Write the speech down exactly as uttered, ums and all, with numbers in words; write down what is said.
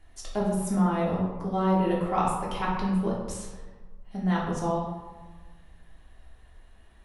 of a smile glided across the captain's lips, and that was all.